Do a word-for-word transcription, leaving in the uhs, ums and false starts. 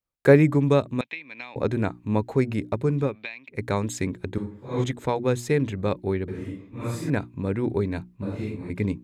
ꯀꯔꯤꯒꯨꯝꯕ ꯃꯇꯩ ꯃꯅꯥꯎ ꯑꯗꯨꯅ ꯃꯈꯣꯏꯒꯤ ꯑꯄꯨꯟꯕ ꯕꯦꯡꯛ ꯑꯦꯀꯥꯎꯟꯠꯁꯤꯡ ꯑꯗꯨ ꯍꯧꯖꯤꯛ ꯐꯥꯎꯕ ꯁꯦꯝꯗ꯭ꯔꯤꯕ ꯑꯣꯏꯔꯕꯗꯤ ꯃꯁꯤꯅ ꯃꯔꯨꯑꯣꯏꯅ ꯃꯇꯦꯡ ꯑꯣꯏꯒꯅꯤ꯫